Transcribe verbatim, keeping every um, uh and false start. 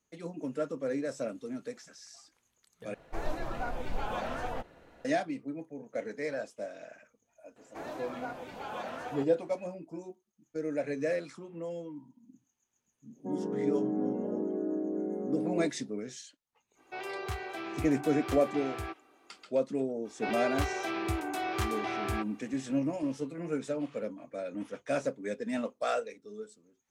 ellos un contrato para ir a San Antonio, Texas. Para... Miami, fuimos por carretera hasta, hasta San Antonio. Y ya tocamos en un club, pero la realidad del club no, no surgió, no, no fue un éxito, ¿ves? Así que después de cuatro, cuatro semanas, los, los muchachos dicen, no, no, nosotros nos regresamos para, para nuestras casas, porque ya tenían los padres y todo eso, ¿ves?